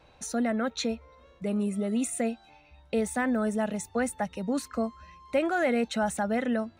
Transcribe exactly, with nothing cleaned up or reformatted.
sola noche, Denise le dice, esa no es la respuesta que busco, tengo derecho a saberlo.